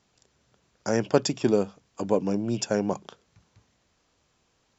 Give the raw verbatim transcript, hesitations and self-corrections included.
I am particular about my Mee Tai Mak